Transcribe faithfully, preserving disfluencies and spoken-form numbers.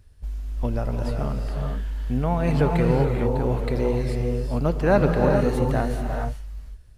o la relación no es lo que vos, lo que vos querés, o no te da lo que vos necesitas,